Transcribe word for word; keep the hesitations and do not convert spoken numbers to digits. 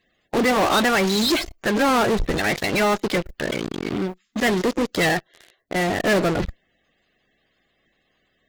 Och det var, ja, det var en jättebra utbildning verkligen. Jag fick upp väldigt mycket eh, ögon upp.